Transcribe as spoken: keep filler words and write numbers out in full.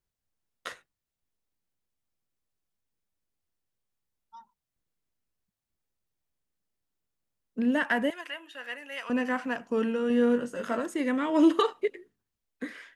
لا، دايما تلاقيهم مشغلين اللي هي ونجحنا كله يرقص. خلاص يا جماعة والله.